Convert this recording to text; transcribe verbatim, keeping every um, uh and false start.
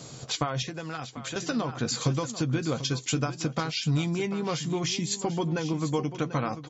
trwała siedem lat i przez ten okres hodowcy bydła czy sprzedawcy pasz nie mieli możliwości swobodnego wyboru preparatu.